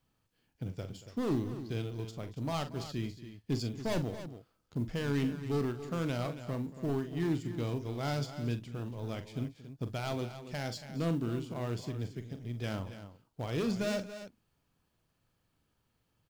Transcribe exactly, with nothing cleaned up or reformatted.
And if that is true, then it looks like democracy is in trouble. Comparing voter turnout from four years ago, the last midterm election, the ballot cast numbers are significantly down. Why is that?